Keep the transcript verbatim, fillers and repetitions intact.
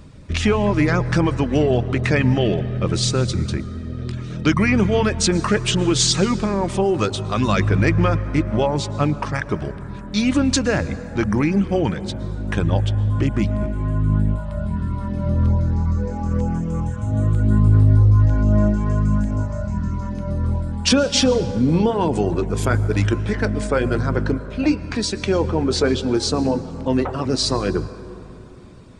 Secure the outcome of the war became more of a certainty. The Green Hornet's encryption was so powerful that, unlike Enigma, it was uncrackable. Even today, the Green Hornet cannot be beaten. Churchill marveled at the fact that he could pick up the phone and have a completely secure conversation with someone on the other side of it.